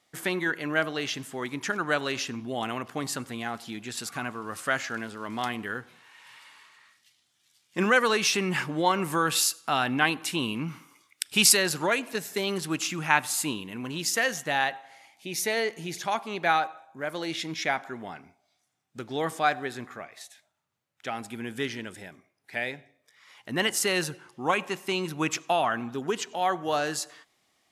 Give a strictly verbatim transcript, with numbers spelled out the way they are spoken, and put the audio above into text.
finger in Revelation four. You can turn to Revelation one. I want to point something out to you just as kind of a refresher and as a reminder. In Revelation one, verse uh, nineteen, he says, write the things which you have seen. And when he says that, he says he's talking about Revelation chapter one, the glorified risen Christ. John's given a vision of him, okay? And then it says, write the things which are. And the which are was